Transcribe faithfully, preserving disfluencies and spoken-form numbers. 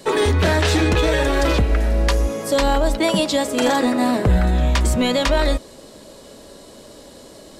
So I was thinking just the other night, this made them brothers.